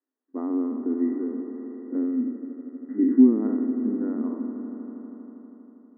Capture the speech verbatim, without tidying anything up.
war unterwegs. Ähm, die Tour hat, sind da auch